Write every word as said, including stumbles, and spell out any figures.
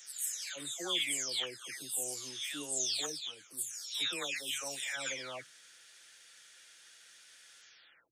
enjoy being a voice for people who feel voiceless, who, who feel like they don't have any options.